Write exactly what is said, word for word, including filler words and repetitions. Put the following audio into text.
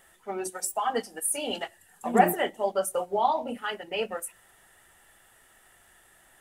crews responded to the scene. A resident told us the wall behind the neighbor's